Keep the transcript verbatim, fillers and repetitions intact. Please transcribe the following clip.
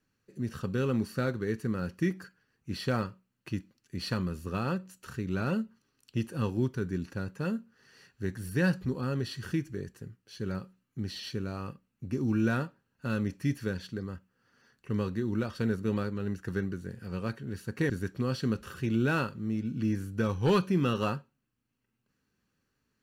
מתחבר למושג בעצם העתיק, אישה, אישה מזרעת, תחילה, התערותא דלתתא, וזה התנועה המשיחית בעצם, של, ה, של הגאולה האמיתית והשלמה. כלומר, גאולה, עכשיו אני אסביר מה, מה אני מתכוון בזה, אבל רק לסכם, זו תנועה שמתחילה מלהזדהות עם הרע,